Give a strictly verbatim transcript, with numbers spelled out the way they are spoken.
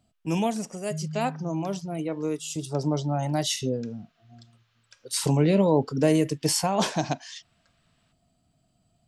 Ну, можно сказать и так, но можно я бы чуть-чуть, возможно, иначе э, сформулировал. Когда я это писал,